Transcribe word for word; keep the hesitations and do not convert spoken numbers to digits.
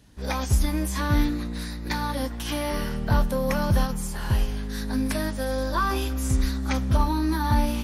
Lost in time, not a care about the world outside, under the lights, up all night.